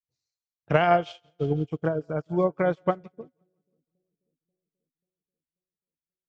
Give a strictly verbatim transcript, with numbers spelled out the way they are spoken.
Crash, juego mucho Crash. ¿Has jugado Crash Bandicoot?